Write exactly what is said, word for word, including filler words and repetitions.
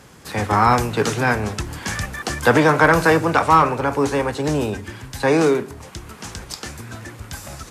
Saya faham, Cik Roslan. Tapi kadang-kadang saya pun tak faham kenapa saya macam ni. Saya...